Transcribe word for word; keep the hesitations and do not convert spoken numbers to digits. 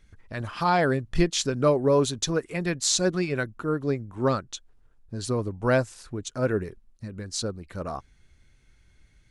and higher and pitched the note rose until it ended suddenly in a gurgling grunt, as though the breath which uttered it had been suddenly cut off.